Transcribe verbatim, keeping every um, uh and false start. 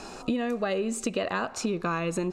you know, ways to get out to you guys and